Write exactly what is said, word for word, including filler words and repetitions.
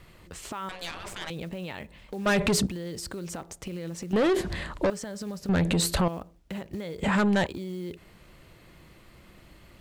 fan, jag har fan inga pengar. Och Marcus blir skuldsatt till hela sitt liv. Och sen så måste Marcus ta, nej, hamna i